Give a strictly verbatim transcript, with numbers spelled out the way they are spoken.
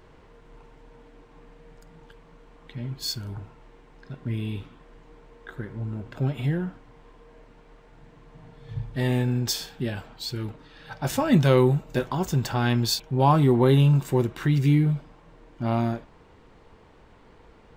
Okay, so let me create one more point here. And yeah, so I find though that oftentimes while you're waiting for the preview, uh,